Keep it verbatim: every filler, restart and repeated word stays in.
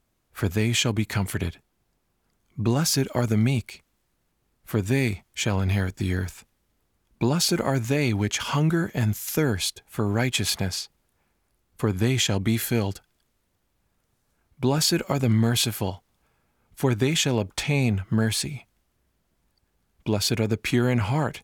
for they shall be comforted. Blessed are the meek, for they shall inherit the earth. Blessed are they which hunger and thirst for righteousness, for they shall be filled. Blessed are the merciful, for they shall obtain mercy. Blessed are the pure in heart,